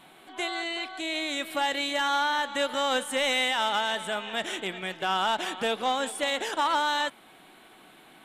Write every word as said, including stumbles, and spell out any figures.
दिल की फरियाद गौसे आज़म, इमदाद गौसे आज़म।